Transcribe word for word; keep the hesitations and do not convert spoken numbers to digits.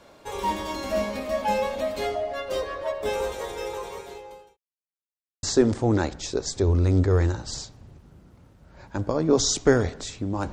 Sinful nature that still linger in us. And by your Spirit, you might